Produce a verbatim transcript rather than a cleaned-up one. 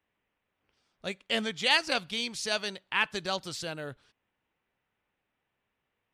Like, and the Jazz have game seven at the Delta Center.